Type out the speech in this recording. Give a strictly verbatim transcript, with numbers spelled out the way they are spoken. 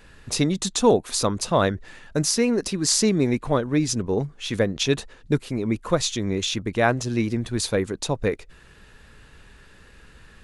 Continued to talk for some time, and seeing that he was seemingly quite reasonable, she ventured, looking at me questioningly as she began to lead him to his favourite topic.